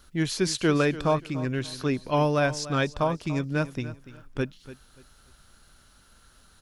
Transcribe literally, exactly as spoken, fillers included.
Your sister lay talking in her sleep all last night, talking of nothing but